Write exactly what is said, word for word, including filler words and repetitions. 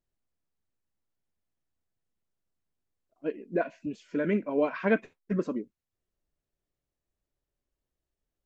لا مش فلامينج، هو حاجه بتلبس ابيض.